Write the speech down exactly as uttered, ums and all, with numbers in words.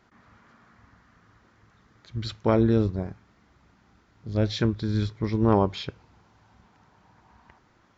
Ты бесполезная. Зачем ты здесь нужна вообще?